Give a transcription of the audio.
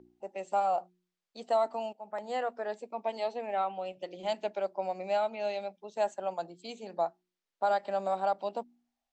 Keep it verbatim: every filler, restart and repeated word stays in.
pesada. Y estaba con un compañero, pero ese compañero se miraba muy inteligente, pero como a mí me daba miedo, yo me puse a hacerlo más difícil, va, para que no me bajara puntos,